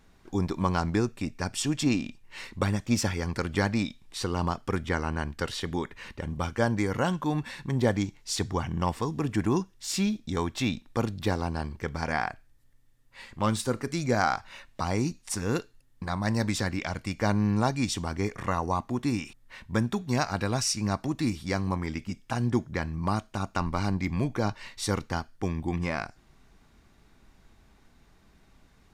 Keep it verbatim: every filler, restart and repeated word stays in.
untuk mengambil kitab suci. Banyak kisah yang terjadi selama perjalanan tersebut dan bahkan dirangkum menjadi sebuah novel berjudul Si Youji, Perjalanan ke Barat. Monster ketiga, Pai Zi. Namanya bisa diartikan lagi sebagai rawa putih. Bentuknya adalah singa putih yang memiliki tanduk dan mata tambahan di muka serta punggungnya.